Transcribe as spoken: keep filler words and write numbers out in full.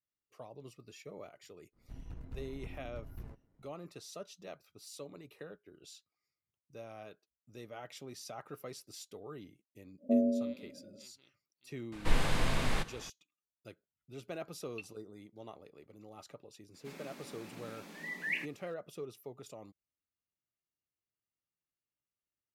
problems with the show, actually. They have gone into such depth with so many characters that they've actually sacrificed the story in, in some cases to just, like, there's been episodes lately, well, not lately, but in the last couple of seasons, there's been episodes where the entire episode is focused on